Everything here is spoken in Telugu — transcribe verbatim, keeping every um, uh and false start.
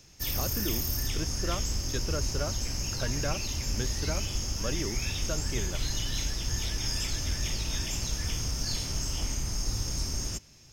ధాతులు త్రిస్ర, చతురస్ర, ఖండ, మిశ్ర మరియు సంకీర్ణ.